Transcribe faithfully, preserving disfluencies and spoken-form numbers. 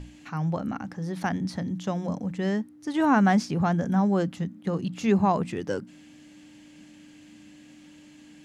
韩文嘛，可是翻成中文，我觉得这句话还蛮喜欢的。然后我也觉得有一句话，我觉得